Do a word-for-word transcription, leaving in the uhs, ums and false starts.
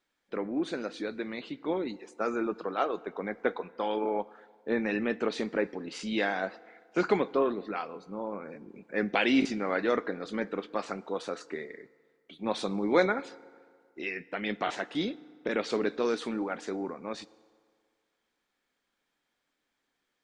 Metrobús en la Ciudad de México y estás del otro lado, te conecta con todo. En el metro siempre hay policías. Es como todos los lados, ¿no? En, en París y Nueva York, en los metros pasan cosas que pues, no son muy buenas. Eh, también pasa aquí, pero sobre todo es un lugar seguro, ¿no? Si